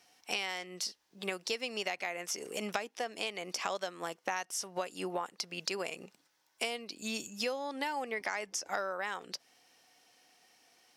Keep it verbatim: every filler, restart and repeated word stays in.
and, you know, giving me that guidance. Invite them in and tell them, like, that's what you want to be doing. And y- you'll know when your guides are around.